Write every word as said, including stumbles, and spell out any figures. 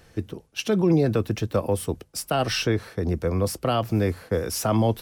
bytu. Szczególnie dotyczy to osób starszych, niepełnosprawnych, samotnych.